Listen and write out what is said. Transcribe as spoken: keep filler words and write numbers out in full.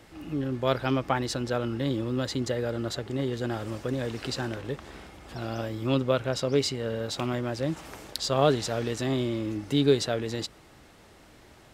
बर्खामा पानी सञ्चालन हुने हिउँदमा सिँचाइ गर्न नसकिने योजनाहरूमा पनि अहिले किसानहरूले हिउँद बर्खा सबै समयमा चाहिँ सहज हिसाबले चाहिँ दिगो हिसाबले चाहिँ